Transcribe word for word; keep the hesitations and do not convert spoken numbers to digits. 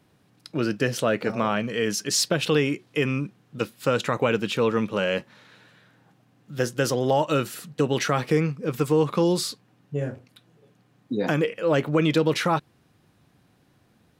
was a dislike of oh. mine is, especially in the first track, Where Do the Children Play, there's there's a lot of double tracking of the vocals. Yeah. Yeah. And it, like when you double track,